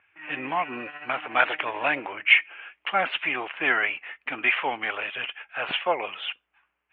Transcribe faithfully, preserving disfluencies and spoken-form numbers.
In modern mathematical language, class field theory can be formulated as follows.